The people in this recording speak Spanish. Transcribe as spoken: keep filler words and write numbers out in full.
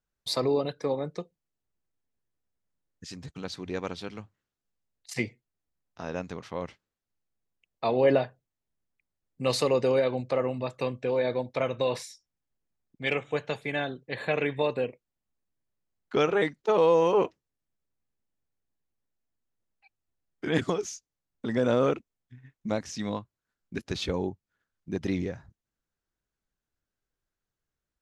saludo en este momento. ¿Te sientes con la seguridad para hacerlo? Sí, Adelante, por favor. abuela, no solo te voy a comprar un bastón, te voy a comprar dos. Mi respuesta final es Harry Potter. Correcto. Tenemos el ganador máximo de este show de trivia.